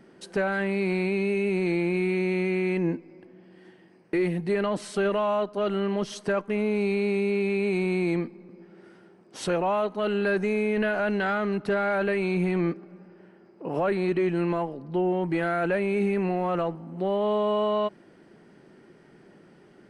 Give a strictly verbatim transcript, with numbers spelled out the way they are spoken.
نستعين اهدنا الصراط المستقيم صراط الذين أنعمت عليهم غير المغضوب عليهم ولا الضالين.